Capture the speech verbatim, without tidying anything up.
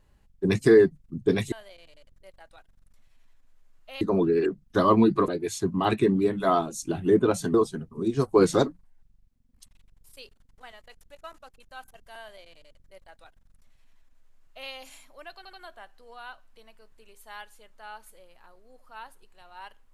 Tenés que, tenés que de, de tatuar. Eh, como que trabajar muy pro- para que se marquen bien las, las letras en los, en los nudillos, ¿puede ser? sí, bueno, te explico un poquito acerca de, de tatuar. Eh, uno cuando tatúa tiene que utilizar ciertas eh, agujas y clavar